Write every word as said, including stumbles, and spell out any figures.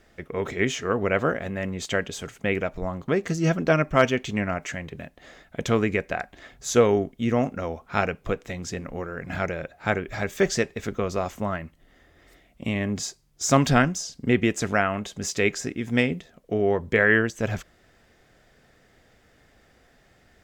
Like, okay, sure, whatever. And then you start to sort of make it up along the way because you haven't done a project and you're not trained in it. I totally get that. So you don't know how to put things in order and how to how to how to fix it if it goes offline. And sometimes maybe it's around mistakes that you've made or barriers that have